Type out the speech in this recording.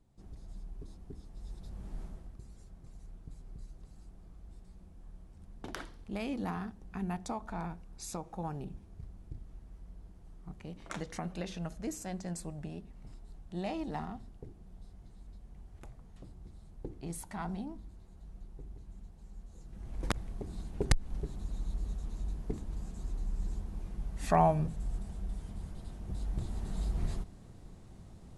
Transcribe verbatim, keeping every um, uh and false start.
Leila anatoka sokoni. Okay, the translation of this sentence would be Leila is coming from